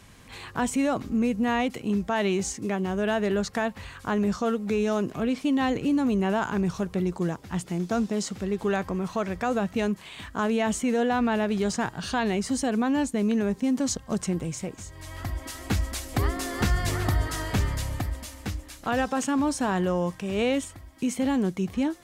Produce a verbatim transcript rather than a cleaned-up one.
ha sido Midnight in Paris, ganadora del Oscar al mejor guión original y nominada a mejor película. Hasta entonces, su película con mejor recaudación había sido la maravillosa Hannah y sus hermanas de mil novecientos ochenta y seis. Ahora pasamos a lo que es y será noticia.